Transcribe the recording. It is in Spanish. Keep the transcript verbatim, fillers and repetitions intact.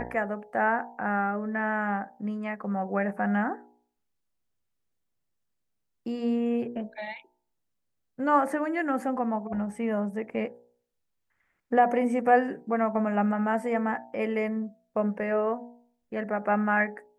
que adopta a una niña como huérfana y Ok. no, según yo no son como conocidos, de que la principal, bueno, como la mamá se llama Ellen Pompeo y el papá Mark